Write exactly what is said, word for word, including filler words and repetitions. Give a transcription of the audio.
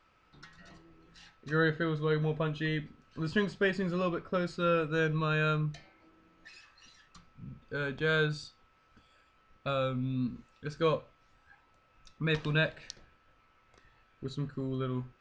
Your area feels way more punchy. The string spacing is a little bit closer than my um, uh, jazz. Um, it's got maple neck with some cool little